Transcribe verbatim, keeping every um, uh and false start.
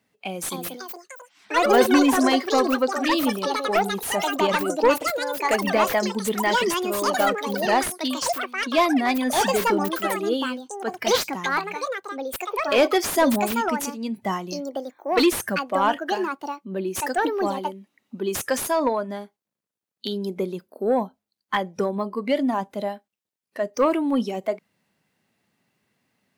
Эзели. Возьму из моих пробывок времени, помнится, в первый год, когда там губернаторствовал Галкин Гаский, я нанял себе домик в аллее под каштаном. Это в самом Екатеринентале. Близко парка, близко купалин, близко салона. И недалеко от дома губернатора, которому я тогда...